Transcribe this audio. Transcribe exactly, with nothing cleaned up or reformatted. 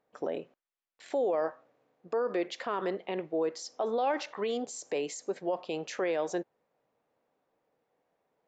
four. Burbage Common and Woods, a large green space with walking trails and